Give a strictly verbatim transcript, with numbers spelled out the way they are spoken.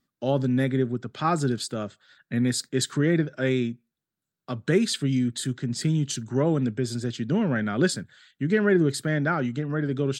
all the negative with the positive stuff. And it's it's created a a base for you to continue to grow in the business that you're doing right now. Listen, you're getting ready to expand out. You're getting ready to go to